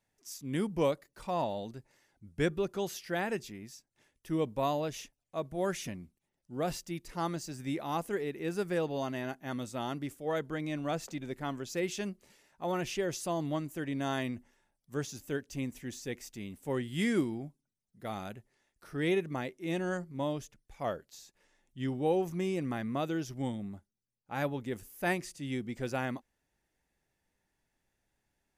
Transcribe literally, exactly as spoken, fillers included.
new book called Biblical Strategies to Abolish Abortion. Rusty Thomas is the author. It is available on Amazon. Before I bring in Rusty to the conversation, I want to share Psalm one thirty-nine, verses thirteen through sixteen. For you, God, created my innermost parts. You wove me in my mother's womb. I will give thanks to you because I am